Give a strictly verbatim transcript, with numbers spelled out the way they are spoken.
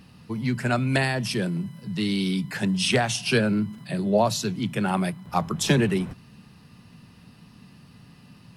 You can imagine the congestion and loss of economic opportunity.